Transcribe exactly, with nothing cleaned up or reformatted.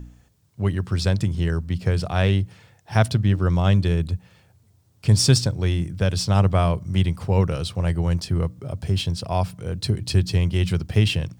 what you're presenting here, because I have to be reminded consistently that it's not about meeting quotas when I go into a, a patient's off uh, to, to to engage with a patient.